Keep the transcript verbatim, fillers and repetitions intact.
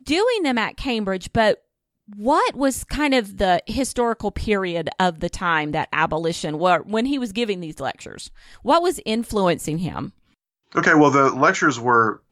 doing them at Cambridge, but what was kind of the historical period of the time that abolition, when he was giving these lectures? What was influencing him? Okay, well, the lectures were